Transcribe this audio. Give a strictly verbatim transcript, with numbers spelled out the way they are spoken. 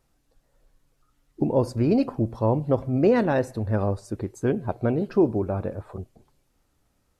Um aus wenig Hubraum noch mehr Leistung herauszukitzeln, hat man den Turbolader erfunden.